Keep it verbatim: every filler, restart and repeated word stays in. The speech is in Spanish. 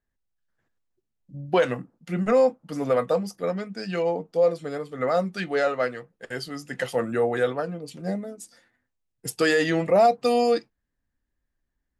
Bueno, primero pues nos levantamos claramente. Yo todas las mañanas me levanto y voy al baño. Eso es de cajón. Yo voy al baño en las mañanas, estoy ahí un rato